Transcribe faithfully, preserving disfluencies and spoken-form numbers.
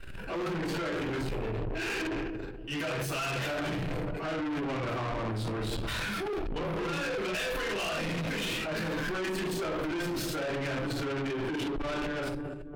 I wasn't expecting this one. You got excited, I really wanted to hop on the source. Everybody! I said, brace yourself for this exciting episode of the Official Podcast.